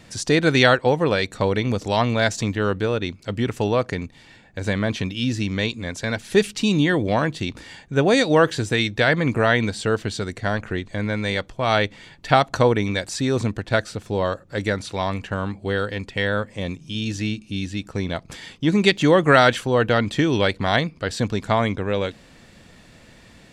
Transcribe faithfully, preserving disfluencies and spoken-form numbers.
It's a state-of-the-art overlay coating with long-lasting durability, a beautiful look, and as I mentioned, easy maintenance, and a fifteen-year warranty. The way it works is they diamond grind the surface of the concrete, and then they apply top coating that seals and protects the floor against long-term wear and tear and easy, easy cleanup. You can get your garage floor done too, like mine, by simply calling Gorilla